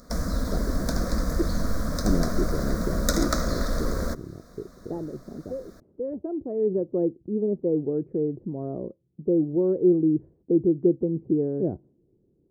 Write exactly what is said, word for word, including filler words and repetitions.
That makes sense. There, there are some players that's like, even if they were traded tomorrow, they were a Leaf. They did good things here. Yeah.